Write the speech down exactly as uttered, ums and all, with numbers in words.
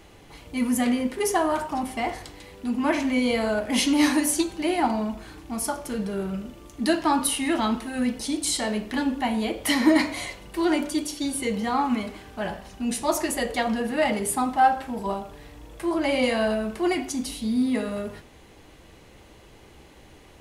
Et vous allez plus savoir qu'en faire. Donc moi je l'ai euh, recyclé en, en sorte de, de peinture un peu kitsch avec plein de paillettes. Pour les petites filles c'est bien, mais voilà. Donc je pense que cette carte de vœux elle est sympa pour, pour, les, euh, pour les petites filles. Euh,